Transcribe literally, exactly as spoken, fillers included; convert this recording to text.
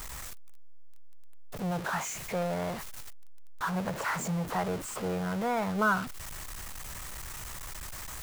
抜かして歯磨き始めたりっていうので、まあ